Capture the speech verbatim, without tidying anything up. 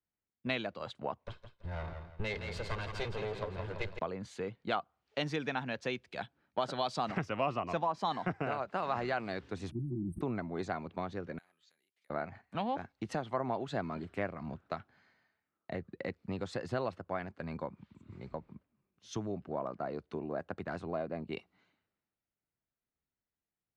neljätoista vuotta. Joo. Niin, se sanoi, että siinä tuli iso tippalinssiin. Ja en silti nähnyt, että se itkee, vaan se vaan sanoi. se vaan sanoi. Se vaan sanoi. Tämä on vähän jännä juttu. Siis tunnen mun isää, mutta mä oon silti nähnyt sen itkevän. Itse asiassa varmaan useammankin kerran, mutta et, et, niinku se, sellaista painetta niinku, niinku suvun puolelta ei ole tullut, että pitäisi olla jotenkin